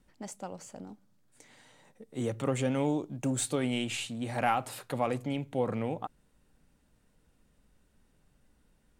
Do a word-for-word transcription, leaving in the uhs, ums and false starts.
nestalo se, no. Je pro ženu důstojnější hrát v kvalitním pornu?